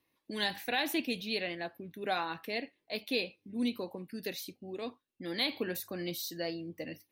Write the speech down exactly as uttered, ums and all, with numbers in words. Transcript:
Una frase che gira nella cultura hacker è che l'unico computer sicuro non è quello sconnesso da internet,